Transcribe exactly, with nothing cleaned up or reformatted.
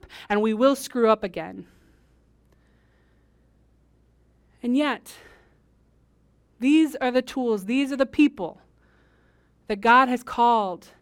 and we will screw up again. And yet, these are the tools, these are the people that God has called